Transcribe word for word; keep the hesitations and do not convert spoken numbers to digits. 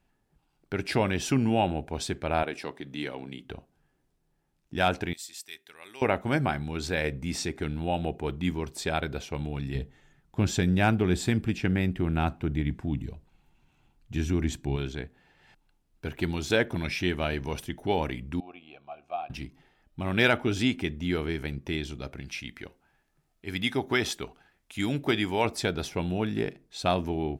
Perciò nessun uomo può separare ciò che Dio ha unito. Gli altri insistettero: allora come mai Mosè disse che un uomo può divorziare da sua moglie, consegnandole semplicemente un atto di ripudio? Gesù rispose: perché Mosè conosceva i vostri cuori, duri e malvagi, ma non era così che Dio aveva inteso da principio. E vi dico questo: chiunque divorzia da sua moglie, salvo